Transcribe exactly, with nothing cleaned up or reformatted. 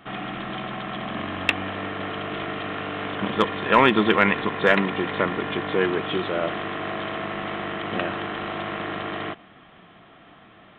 It's up to, it only does it when it's up to ambient temperature too, which is uh, yeah.